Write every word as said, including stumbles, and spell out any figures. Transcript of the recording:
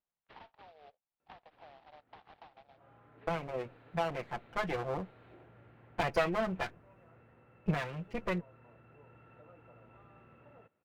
ได้เลยได้เลยครับก็เดี๋ยวอาจจะเริ่มจากหนังที่เป็น